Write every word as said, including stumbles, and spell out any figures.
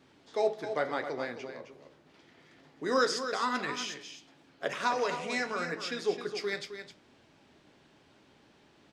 sculpted by Michelangelo. We were astonished at how a hammer and a chisel could transform